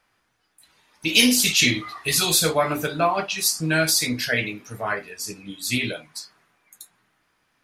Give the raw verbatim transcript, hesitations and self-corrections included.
The institute is also one of the largest nursing training providers in New Zealand.